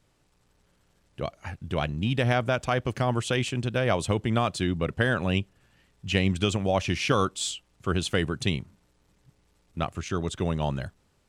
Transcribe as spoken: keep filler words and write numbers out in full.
Do I, do I need to have that type of conversation today? I was hoping not to, but apparently James doesn't wash his shirts for his favorite team. Not for sure what's going on there.